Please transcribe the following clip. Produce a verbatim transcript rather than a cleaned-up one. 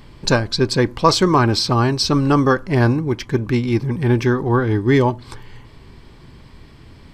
Syntax. It's a plus or minus sign, some number n, which could be either an integer or a real,